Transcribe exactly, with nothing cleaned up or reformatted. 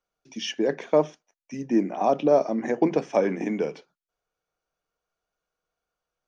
Die Schwerkraft, die den Adler am Herunterfallen hindert.